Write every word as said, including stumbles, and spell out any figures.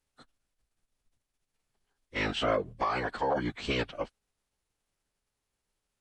And so buying a car you can't afford